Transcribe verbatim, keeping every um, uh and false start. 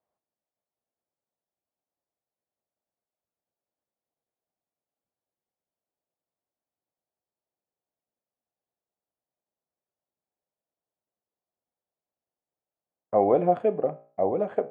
أولها خبرة، أولها خبرة.